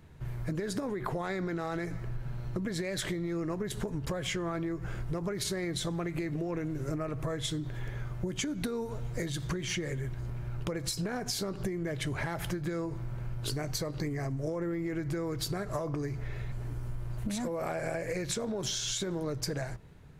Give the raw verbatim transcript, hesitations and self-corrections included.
And there's no requirement on it. Nobody's asking you, nobody's putting pressure on you, nobody's saying somebody gave more than another person. What you do is appreciated, but it's not something that you have to do. It's not something I'm ordering you to do. It's not ugly. Yeah. So I, I, it's almost similar to that.